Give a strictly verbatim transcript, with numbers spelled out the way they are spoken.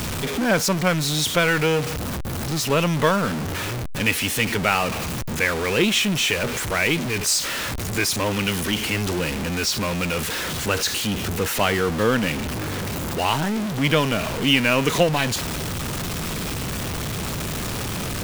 Yeah, sometimes it's just better to just let them burn. And if you think about their relationship, right, it's this moment of rekindling and this moment of let's keep the fire burning. Why? We don't know. You know, the coal mines